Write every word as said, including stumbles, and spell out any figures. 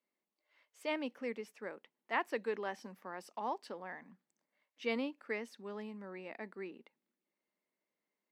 Sammy cleared his throat. That's a good lesson for us all to learn. Jenny, Chris, Willie, and Maria agreed.